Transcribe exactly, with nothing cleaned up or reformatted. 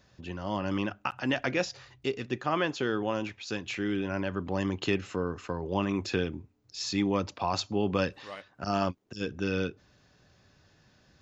you know, and I mean, I, I guess if the comments are one hundred percent true, then I never blame a kid for, for wanting to see what's possible. But right. um, the, the,